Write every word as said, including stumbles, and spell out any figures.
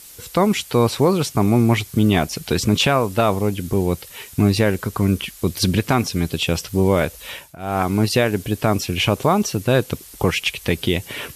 в том, что с возрастом он может меняться. То есть сначала, да, вроде бы вот мы взяли какого-нибудь... Вот с британцами это часто бывает. Мы взяли британца или шотландца, да, это кошечки такие.